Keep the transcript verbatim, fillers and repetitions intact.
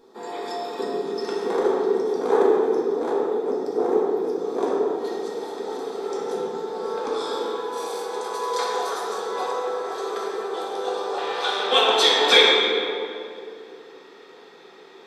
One, two, three.